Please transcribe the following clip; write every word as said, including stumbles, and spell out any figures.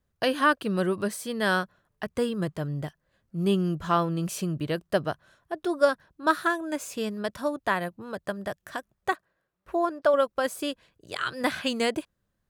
ꯑꯩꯍꯥꯛꯀꯤ ꯃꯔꯨꯞ ꯑꯁꯤꯅ ꯑꯇꯩ ꯃꯇꯝꯗ ꯅꯤꯡꯐꯥꯎ ꯅꯤꯡꯁꯤꯡꯕꯤꯔꯛꯇꯕ ꯑꯗꯨꯒ ꯃꯍꯥꯛꯅ ꯁꯦꯟ ꯃꯊꯧ ꯇꯥꯔꯛꯄ ꯃꯇꯝꯗ ꯈꯛꯇ ꯐꯣꯟ ꯇꯧꯔꯛꯄ ꯑꯁꯤ ꯌꯥꯝꯅ ꯍꯩꯅꯗꯦ ꯫